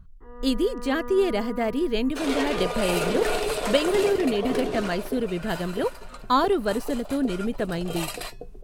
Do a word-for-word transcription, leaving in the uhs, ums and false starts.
ఇది జాతీయ రహదారి రెండువందల డబ్బైఐదులో బెంగళూరు నిడఘట్ట మైసూరు విభాగంలో ఆరు వరుసలతో నిర్మితమైంది.